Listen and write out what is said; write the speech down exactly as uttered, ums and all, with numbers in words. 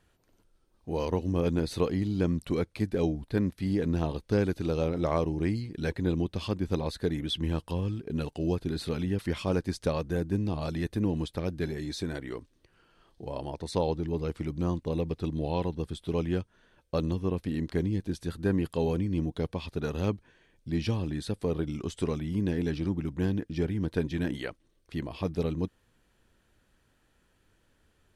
ورغم أن إسرائيل لم تؤكد أو تنفي أنها اغتالت العاروري، لكن المتحدث العسكري باسمها قال إن القوات الإسرائيلية في حالة استعداد عالية ومستعدة لأي سيناريو. ومع تصاعد الوضع في لبنان، طالبت المعارضة في استراليا النظر في إمكانية استخدام قوانين مكافحة الإرهاب لجعل سفر الأستراليين إلى جنوب لبنان جريمة جنائية، فيما حذر المد